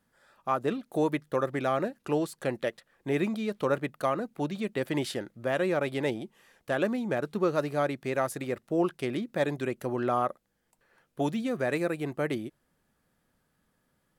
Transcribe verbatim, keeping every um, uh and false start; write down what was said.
அதில் கோவிட் தொடர்பிலான close contact நெருங்கிய தொடர்பிற்கான புதிய டெஃபினிஷன் வரையறையினை தலைமை மருத்துவ அதிகாரி பேராசிரியர் போல் கெலி பரிந்துரைக்க உள்ளார். புதிய வரையறையின்படி